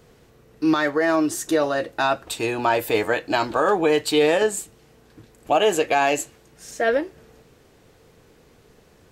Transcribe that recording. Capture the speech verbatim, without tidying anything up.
my round skillet up to my favorite number, which is, what is it, guys? Seven.